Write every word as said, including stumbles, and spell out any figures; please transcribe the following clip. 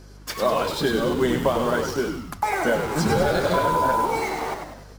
Oh shit, we ain't find the right shit.